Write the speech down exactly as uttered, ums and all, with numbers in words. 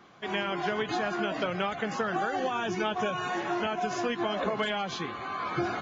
Right now, Joey Chestnut, though, not concerned. Very wise not to not to sleep on Kobayashi.